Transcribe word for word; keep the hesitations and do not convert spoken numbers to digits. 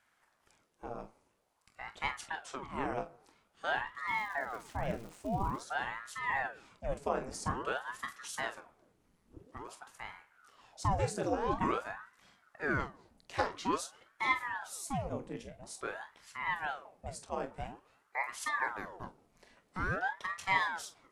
Uh, so here, uh, here are three and the fours. You would find the sound of seven. So this little algorithm uh, catches every single digit mistake, mistyping, and counts